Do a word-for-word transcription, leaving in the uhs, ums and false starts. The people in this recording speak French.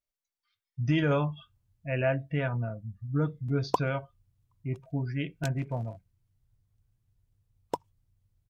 Dès lors, elle alterne blockbusters et projets indépendants.